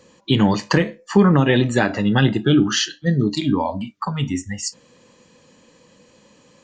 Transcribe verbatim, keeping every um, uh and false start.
Inoltre, furono realizzati animali di peluche venduti in luoghi come i Disney Store.